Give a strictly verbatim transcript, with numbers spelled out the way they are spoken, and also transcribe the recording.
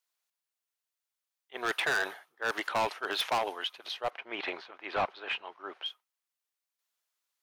In return, Garvey called for his followers to disrupt meetings of these oppositional groups.